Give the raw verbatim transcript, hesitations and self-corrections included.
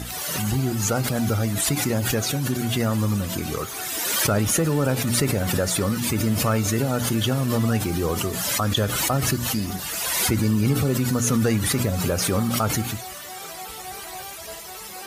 Bu yıl zaten daha yüksek bir enflasyon görüleceği anlamına geliyor. Tarihsel olarak yüksek enflasyon, Fed'in faizleri artıracağı anlamına geliyordu. Ancak artık değil. Fed'in yeni paradigmasında yüksek enflasyon artık